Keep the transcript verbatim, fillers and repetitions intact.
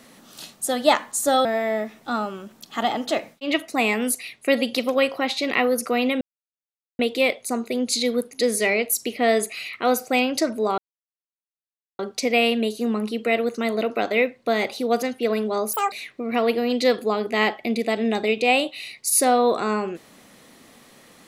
So yeah, so um, how to enter. Change of plans. For the giveaway question, I was going to make it something to do with desserts because I was planning to vlog today making monkey bread with my little brother, but he wasn't feeling well, so we're probably going to vlog that and do that another day. So um